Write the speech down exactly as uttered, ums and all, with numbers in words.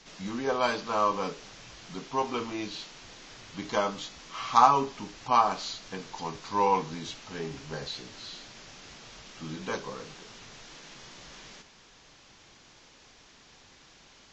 you realize now that the problem is becomes how to pass and control these paint message to the decorator.